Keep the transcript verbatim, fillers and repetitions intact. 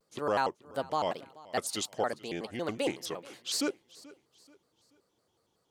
throughout the body. That's just part of being a human being. So sit.